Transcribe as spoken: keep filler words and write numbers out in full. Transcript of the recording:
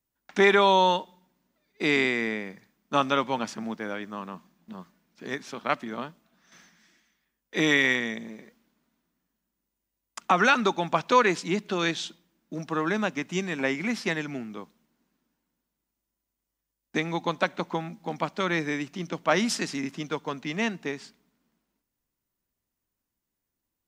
Pero, eh, no, no lo pongas en mute, David, no, no, no. Eso es rápido, ¿eh? Eh, hablando con pastores, y esto es un problema que tiene la iglesia en el mundo. Tengo contactos con, con pastores de distintos países y distintos continentes.